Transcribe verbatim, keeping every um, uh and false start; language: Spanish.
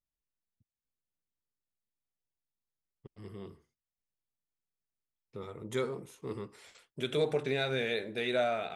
Ujú. Claro, yo, ujú. Yo tuve oportunidad de, de ir a,